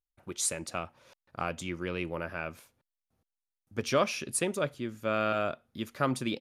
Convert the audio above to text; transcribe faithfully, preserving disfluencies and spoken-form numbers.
which center uh, do you really want to have? But Josh, it seems like you've uh, you've come to the